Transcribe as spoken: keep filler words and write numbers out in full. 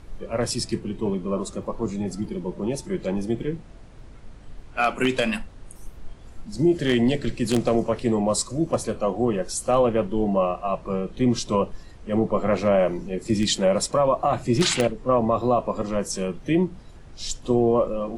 Російський політолог білоруського походження Дмитрий Балкунець. Привітання, Дмитрий. А, привітання. Дмитрий некалькі дзён таму пакінуў Маскву пасля таго, як стала вядома аб тым, што яму пагражае фізічная расправа, а фізічная расправа магла пагражаць тым, што